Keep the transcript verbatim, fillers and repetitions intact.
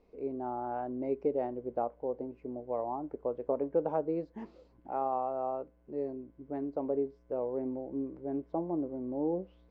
in uh, naked and without clothing she move around, because according to the hadith, uh, when somebody uh, remove when someone removes